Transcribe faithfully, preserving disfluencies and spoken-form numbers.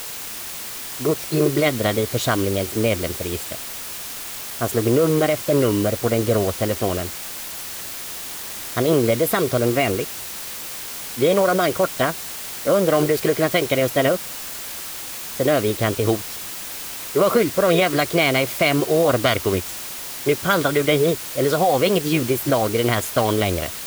Gutskind bläddrade i församlingens medlemsregister. Han slog nummer efter nummer på den grå telefonen. Han inledde samtalen vänligt. Vi är några man korta. Jag undrar om du skulle kunna tänka dig att ställa upp. Sen övergick han till hot. Du har skyllt på de jävla knäna i fem år, Berkowitz. Nu pallrar du dig hit, eller så har vi inget judiskt lag i den här stan längre.